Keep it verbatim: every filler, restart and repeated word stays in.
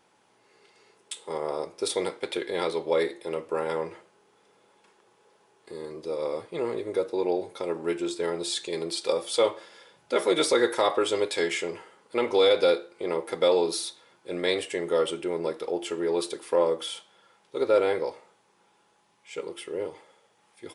Uh, this one particularly has a white and a brown, and uh, you know, even got the little kind of ridges there on the skin and stuff. So definitely just like a Copper's imitation. And I'm glad that, you know, Cabela's and mainstream guys are doing like the ultra realistic frogs. Look at that angle. Shit looks real. If you